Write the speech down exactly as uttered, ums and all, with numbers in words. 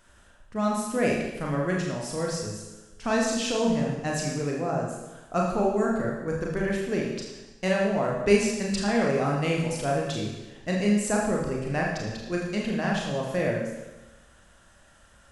Drawn straight from original sources, tries to show him as he really was, a co-worker with the British fleet in a war based entirely on naval strategy and inseparably connected with international affairs.